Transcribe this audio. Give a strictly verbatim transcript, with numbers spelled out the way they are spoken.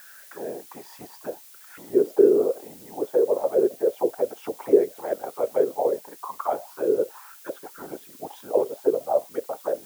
de sidste fire steder i U S A, hvor der har været de der såkaldte suppleringsvalg, altså et valg, hvor et kongres der skal fyldes i utid, også selvom der er midtvejsvalg